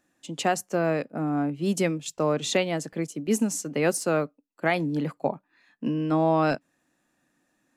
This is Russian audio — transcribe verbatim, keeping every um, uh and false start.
Очень часто э, видим, что решение о закрытии бизнеса дается крайне нелегко. Но